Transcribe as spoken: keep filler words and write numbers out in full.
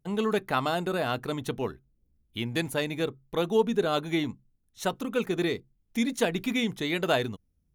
തങ്ങളുടെ കമാൻഡറെ ആക്രമിച്ചപ്പോൾ ഇന്ത്യൻ സൈനികർ പ്രകോപിതരാകുകയും ശത്രുക്കൾക്കെതിരെ തിരിച്ചടിക്കുകയും ചെയ്യേണ്ടതായിരുന്നു.